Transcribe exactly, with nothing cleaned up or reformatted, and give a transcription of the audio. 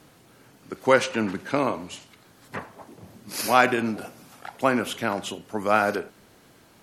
The question becomes, why didn't plaintiff's counsel provide it